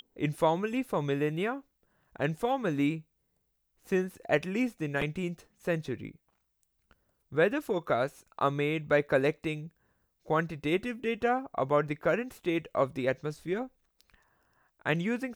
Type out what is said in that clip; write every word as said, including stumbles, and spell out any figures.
informally for millennia, and formally since at least the nineteenth century. Weather forecasts are made by collecting quantitative data about the current state of the atmosphere and using